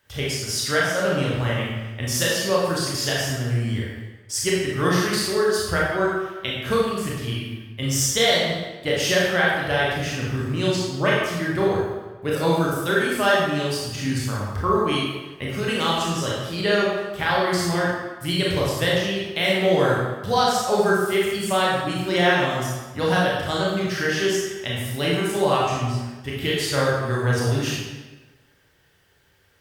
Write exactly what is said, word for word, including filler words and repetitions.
takes the stress out of meal planning, and sets you up for success in the new year. Skip the grocery stores, prep work, and cooking fatigue. Instead, get chef-crafted, dietitian-approved meals right to your door. With over thirty-five meals to choose from per week, including options like keto, calorie smart, vegan plus veggie, and more, plus over fifty-five weekly add-ons, you'll have a ton of nutritious and flavorful options to kickstart your resolution.